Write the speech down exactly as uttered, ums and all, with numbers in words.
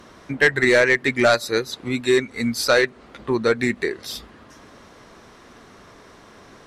With augmented reality glasses, we gain insight to the details.